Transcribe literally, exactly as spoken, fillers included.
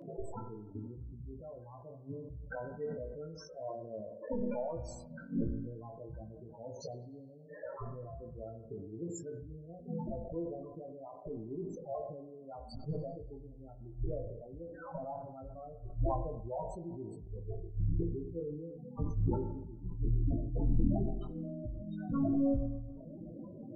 वहाँ पर हमने पॉजिटिव रेफरेंस और कॉल्स वहाँ पर जाने के कॉल्स चल दिए हैं, हमने वहाँ पर जाने के लिरिक्स रख दिए हैं और कोई जाने के अगर आपको लिरिक्स और चाहिए आप सीखना चाहते तो भी आप लिखिए और बताइए और आप हमारे पास वहाँ पर ब्लॉग से भी जुड़ सकते हैं। तो देखते रहिए